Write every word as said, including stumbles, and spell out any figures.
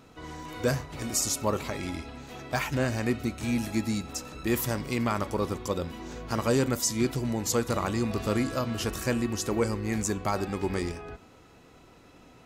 ده الاستثمار الحقيقي. احنا هنبني جيل جديد بيفهم ايه معنى كرة القدم، هنغير نفسيتهم ونسيطر عليهم بطريقة مش هتخلي مستواهم ينزل بعد النجومية.